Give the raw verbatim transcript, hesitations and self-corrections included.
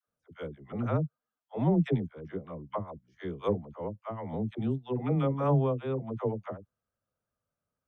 استفادة منها، وممكن يفاجئنا البعض بشيء غير متوقع، وممكن يصدر منا ما هو غير متوقع.